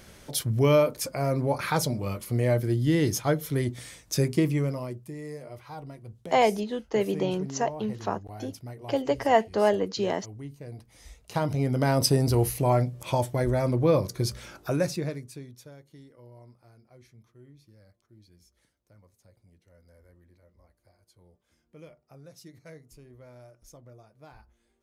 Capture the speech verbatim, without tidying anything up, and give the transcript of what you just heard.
What's worked and what hasn't worked for me over the years, hopefully to give you an idea of how to make the best. È di tutta evidenza, infatti, che il decreto L G S camping in the mountains or flying halfway around the world, because unless you're heading to Turkey or on an ocean cruise, yeah, cruises don't bother taking your drone there, they really don't like that at all. But look, unless you're going to uh, somewhere like that,